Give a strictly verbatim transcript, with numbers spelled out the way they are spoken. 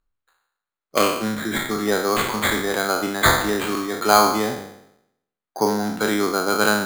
Alguns historiadors consideren la dinastia Júlia-Clàudia com un període de gran